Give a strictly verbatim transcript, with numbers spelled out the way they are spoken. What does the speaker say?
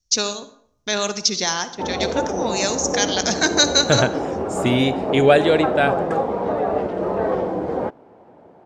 Yo, mejor dicho, ya, yo, yo, yo creo que me voy a buscarla. Sí, igual yo ahorita